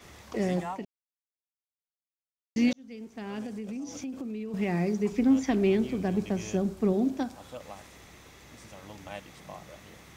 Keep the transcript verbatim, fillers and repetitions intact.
exige de entrada de vinte e cinco mil reais de financiamento da habitação pronta